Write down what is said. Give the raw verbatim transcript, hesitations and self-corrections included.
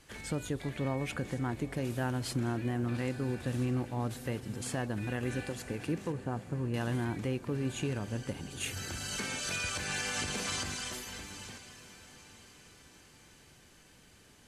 Sociokulturološka tematika i danas na dnevnom redu u terminu od pet do sedam. Realizatorska ekipa u sastavu Jelena Dejković i Robert Denić.